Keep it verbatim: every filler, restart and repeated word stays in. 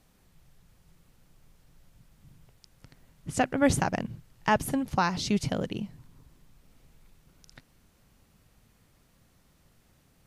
Step number seven, Epson Flash Utility.